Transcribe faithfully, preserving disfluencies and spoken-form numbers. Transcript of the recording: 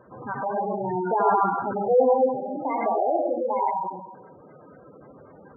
hoặc là mình tròn, mình vuông, chúng ta để trên bàn